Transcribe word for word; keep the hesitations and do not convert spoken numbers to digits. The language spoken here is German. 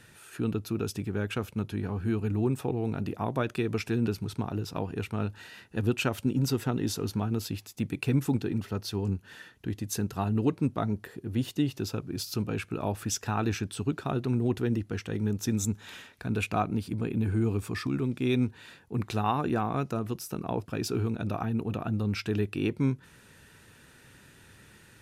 führen dazu, dass die Gewerkschaften natürlich auch höhere Lohnforderungen an die Arbeitgeber stellen. Das muss man alles auch erstmal erwirtschaften. Insofern ist aus meiner Sicht die Bekämpfung der Inflation durch die Zentralnotenbank wichtig. Deshalb ist zum Beispiel auch fiskalische Zurückhaltung notwendig. Bei steigenden Zinsen kann der Staat nicht immer in eine höhere Verschuldung gehen. Und klar, ja, da wird es dann auch Preiserhöhungen an der einen oder anderen Stelle geben.